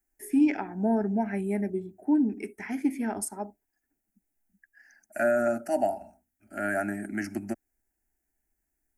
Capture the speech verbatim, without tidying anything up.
في أعمار معينة بيكون التعافي فيها أصعب؟ آه طبعا. آه يعني مش بالضبط.